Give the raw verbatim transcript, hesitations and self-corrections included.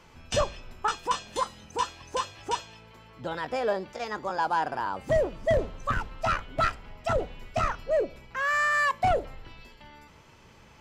Donatello entrena con la barra.